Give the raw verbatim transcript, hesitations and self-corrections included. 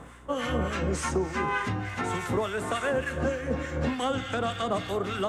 Sufro al saberte maltratada por la